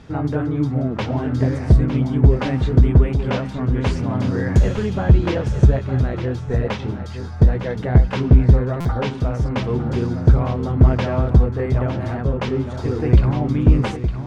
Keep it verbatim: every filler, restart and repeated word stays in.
I'm done, you won't wonder, assuming you eventually wake up from your slumber. Everybody else is acting like they're statues, like I got cooties or I'm cursed by some voodoo. Call on my dogs, but they don't have a bitch till they call me and say